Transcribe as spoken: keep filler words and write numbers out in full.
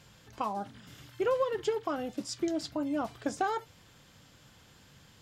power. You don't want to jump on it if its spear is pointing up, because that